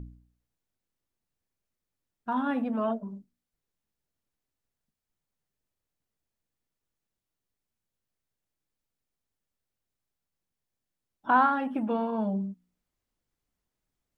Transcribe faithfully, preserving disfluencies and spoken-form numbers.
Ai, que bom. Ai, que bom.